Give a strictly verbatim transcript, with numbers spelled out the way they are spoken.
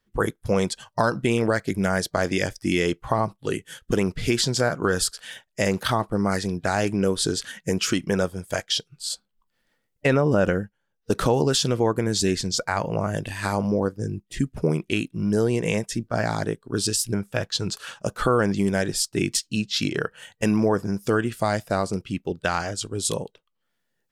breakpoints aren't being recognized by the F D A promptly, putting patients at risk and compromising diagnosis and treatment of infections. In a letter, the coalition of organizations outlined how more than two point eight million antibiotic-resistant infections occur in the United States each year, and more than thirty-five thousand people die as a result.